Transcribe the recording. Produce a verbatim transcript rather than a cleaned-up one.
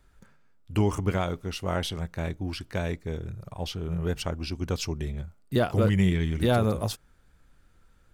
door gebruikers, waar ze naar kijken, hoe ze kijken, als ze een website bezoeken, dat soort dingen. Ja, combineren jullie? Ja, dat als